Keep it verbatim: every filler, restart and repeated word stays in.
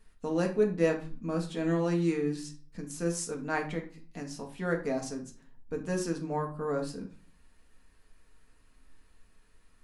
The liquid dip most generally used consists of nitric and sulfuric acids, but this is more corrosive.